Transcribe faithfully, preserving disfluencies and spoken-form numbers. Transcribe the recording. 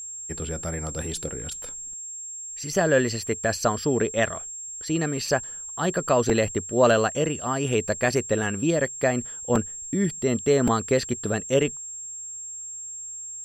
mielenkiintoisia tarinoita historiasta. Sisällöllisesti tässä on suuri ero. Siinä missä aikakausilehtipuolella eri aiheita käsitellään vierekkäin, on yhteen teemaan keskittyvän eri